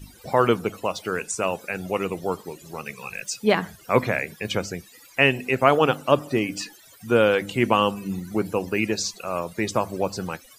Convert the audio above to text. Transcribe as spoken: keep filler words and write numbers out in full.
part of the cluster itself and what are the workloads running on it. Yeah. Okay, interesting. And if I want to update the K-bomb with the latest uh, based off of what's in my